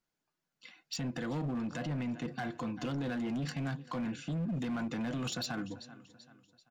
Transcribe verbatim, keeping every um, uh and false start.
Se entregó voluntariamente al control del alienígena con el fin de mantenerlos a salvo.